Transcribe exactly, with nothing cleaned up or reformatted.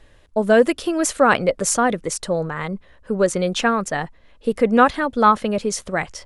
Although the king was frightened at the sight of this tall man, who was an enchanter, he could not help laughing at his threat.